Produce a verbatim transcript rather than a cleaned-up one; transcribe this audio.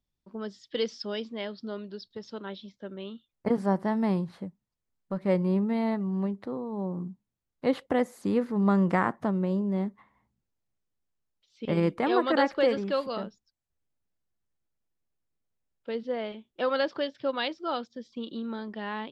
algumas expressões, né? Os nomes dos personagens também. Exatamente. Porque anime é muito expressivo, mangá também, né? É, Sim, tem é uma uma das coisas que eu característica. gosto. Pois é, é uma das coisas que eu mais gosto, assim, em mangá